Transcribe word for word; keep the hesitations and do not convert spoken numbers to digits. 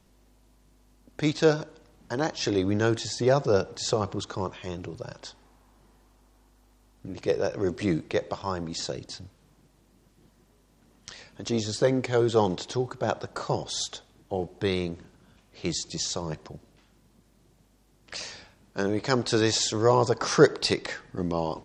Peter, and actually we notice the other disciples can't handle that. And you get that rebuke, get behind me, Satan. And Jesus then goes on to talk about the cost of being his disciple. And we come to this rather cryptic remark.